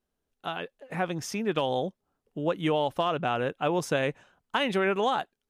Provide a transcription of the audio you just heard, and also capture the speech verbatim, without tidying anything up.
uh, having seen it all, what you all thought about it. I will say I enjoyed it a lot.